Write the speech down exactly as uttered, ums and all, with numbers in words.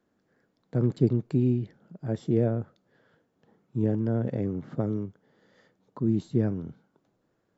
Tan Cheng Kee Aisyah Lyana and Fang Guixiang